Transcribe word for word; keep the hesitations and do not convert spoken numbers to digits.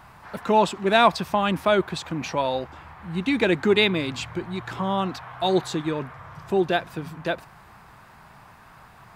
Of course, without a fine focus control, you do get a good image, but you can't alter your full depth of depth